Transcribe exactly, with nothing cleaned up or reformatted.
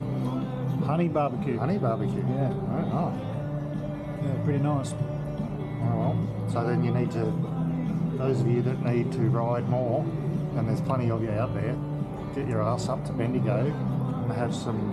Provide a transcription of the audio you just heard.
Honey barbecue. Honey barbecue. Yeah. Oh, oh. Yeah, pretty nice. Oh well. So then you need to, those of you that need to ride more, and there's plenty of you out there, get your ass up to Bendigo and have some